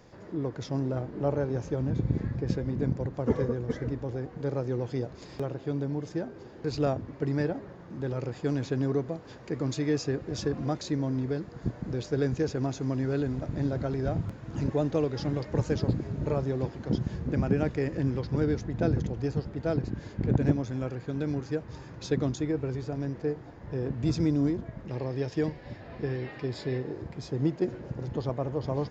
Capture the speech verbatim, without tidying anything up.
lo que son la, las radiaciones que se emiten por parte de los equipos de, de radiología. La región de Murcia es la primera de las regiones en Europa que consigue ese, ese máximo nivel de excelencia, ese máximo nivel en la, en la calidad en cuanto a lo que son los procesos radiológicos. De manera que en los nueve hospitales, los diez hospitales que tenemos en la región de Murcia, se consigue precisamente eh, disminuir la radiación eh, que, se, que se emite por estos aparatos a los